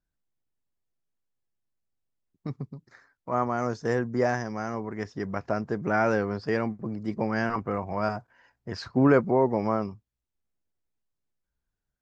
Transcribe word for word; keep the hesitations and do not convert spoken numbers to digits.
Bueno, mano, ese es el viaje, mano, porque si es bastante plata, yo pensé que era un poquitico menos, pero joda, es cool poco, mano.